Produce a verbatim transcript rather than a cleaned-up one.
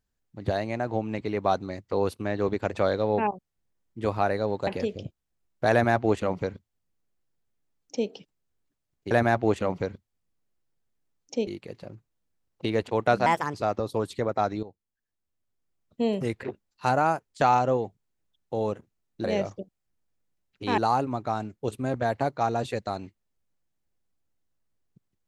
जाएंगे ना घूमने के लिए बाद में, तो उसमें जो भी खर्चा होएगा वो हाँ। जो हारेगा वो हाँ, करके ठीक फिर। है। पहले मैं पूछ रहा हूँ हम्म, फिर। ठीक है। पहले मैं पूछ रहा हूँ फिर। ठीक। ठीक है चल। ठीक है, छोटा सा आसान सा तो सोच के बता दियो। हम्म। एक हरा चारों ओर लगेगा, यस। हाँ। लाल मकान उसमें बैठा काला शैतान।